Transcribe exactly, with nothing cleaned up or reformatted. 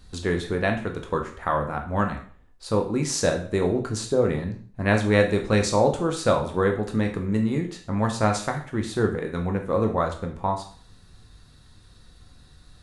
visitors who had entered the torch tower that morning. So at least said the old custodian, and as we had the place all to ourselves, were able to make a minute and more satisfactory survey than would have otherwise been possible.